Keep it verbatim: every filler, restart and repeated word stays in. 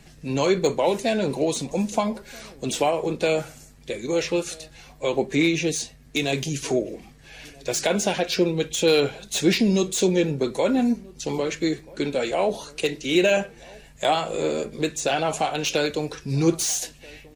neu bebaut werden in großem Umfang, und zwar unter der Überschrift Europäisches Energieforum. Das Ganze hat schon mit äh, Zwischennutzungen begonnen, zum Beispiel Günter Jauch, kennt jeder, ja, äh, mit seiner Veranstaltung Nutzt